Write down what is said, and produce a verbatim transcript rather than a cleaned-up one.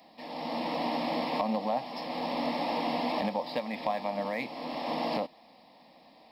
on the left and about seventy-five on the right. So